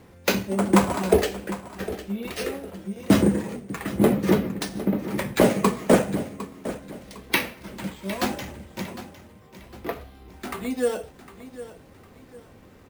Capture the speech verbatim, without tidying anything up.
Wie de, wie de